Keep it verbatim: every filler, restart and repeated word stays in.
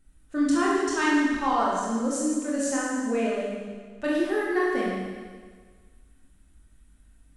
From time to time he paused and listened for the sound of wailing, but he heard nothing.